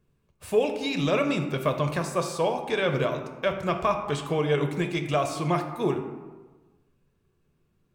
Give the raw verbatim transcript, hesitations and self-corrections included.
Folk gillar dem inte för att de kastar saker överallt, öppnar papperskorgar och knycker glass och mackor.